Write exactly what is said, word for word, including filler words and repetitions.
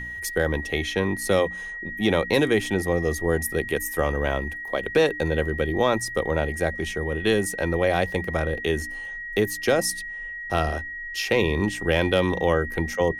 experimentation. So, you know, innovation is one of those words that gets thrown around quite a bit and that everybody wants, but we're not exactly sure what it is. And the way I think about it is it's just uh, change, random or controlled